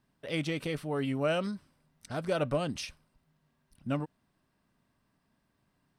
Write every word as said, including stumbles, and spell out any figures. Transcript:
A J K four U M. I've got a bunch. Number